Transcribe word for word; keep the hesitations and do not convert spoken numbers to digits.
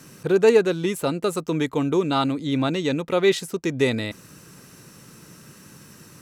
ಹೃದಯದಲ್ಲಿ ಸಂತಸ ತುಂಬಿಕೊಂಡು ನಾನು ಈ ಮನೆಯನ್ನು ಪ್ರವೇಶಿಸುತ್ತಿದ್ದೇನೆ.